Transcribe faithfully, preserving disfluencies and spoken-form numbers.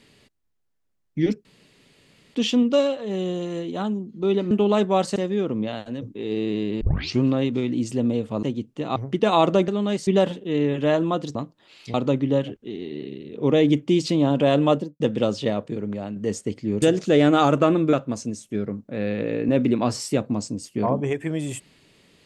Yurt dışında e, yani böyle dolayı Barcelona'yı seviyorum yani. E, Barcelona'yı böyle izlemeye falan gitti. Hı hı. Bir de Arda Güler e, Real Madrid'den. Hı. Arda Güler e, oraya gittiği için yani Real Madrid de biraz şey yapıyorum yani destekliyorum. Özellikle yani Arda'nın böyle atmasını istiyorum. E, ne bileyim asist yapmasını istiyorum. Abi hepimiz